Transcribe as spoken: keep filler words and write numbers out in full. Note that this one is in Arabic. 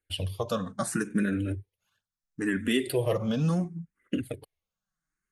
عشان خاطر قفلت من ال... من البيت وهرب منه.